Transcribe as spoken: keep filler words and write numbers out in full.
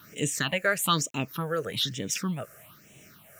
is setting ourselves up for relationships remotely.